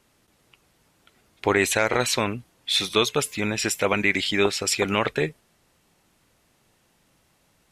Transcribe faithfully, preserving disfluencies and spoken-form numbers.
Por esa razón, sus dos bastiones estaban dirigidos hacia el norte.